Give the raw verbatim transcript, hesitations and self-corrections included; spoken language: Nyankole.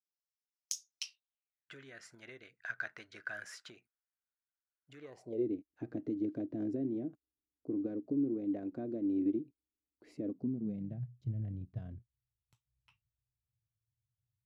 Julius Nyerere akategeka nsi ki? Julius Nyerere akategeka Tanzania kuruga rukumi rwenda nkaaga n'ibiri kuhisa rukumi rwenda kinaana n'itaano.